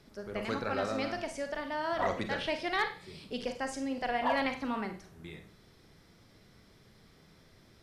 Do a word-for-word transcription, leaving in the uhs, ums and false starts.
Entonces, tenemos conocimiento que ha sido trasladada al hospital, hospital regional sí. y que está siendo intervenida en este momento. Bien.